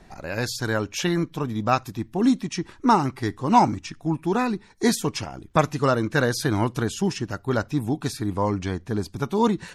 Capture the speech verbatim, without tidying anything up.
a essere al centro di dibattiti politici, ma anche economici, culturali e sociali. Particolare interesse inoltre suscita quella tivù che si rivolge ai telespettatori